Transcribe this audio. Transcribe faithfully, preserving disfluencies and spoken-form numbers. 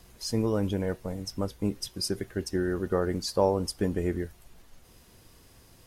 Single-engine airplanes must meet specific criteria regarding stall and spin behavior.